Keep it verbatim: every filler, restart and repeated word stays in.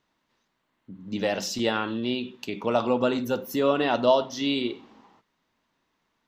diversi anni che con la globalizzazione ad oggi